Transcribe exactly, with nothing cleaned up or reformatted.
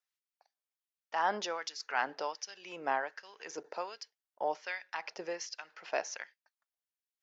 Dan George's granddaughter, Lee Maracle, is a poet, author, activist, and professor.